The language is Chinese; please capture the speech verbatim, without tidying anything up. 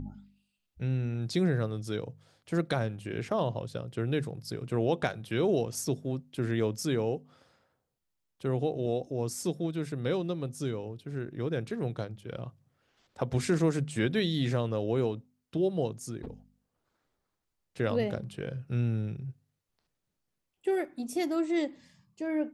嗯，精神上的自由，就是感觉上好像就是那种自由，就是我感觉我似乎就是有自由，就是我我我似乎就是没有那么自由，就是有点这种感觉啊。它不是说是绝对意义上的我有多么自由这样的对，感觉。嗯就是一切都是就是